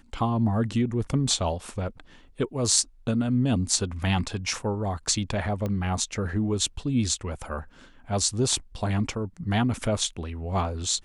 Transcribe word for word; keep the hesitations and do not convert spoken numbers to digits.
Tom argued with himself that it was an immense advantage for Roxy to have a master who was pleased with her, as this planter manifestly was,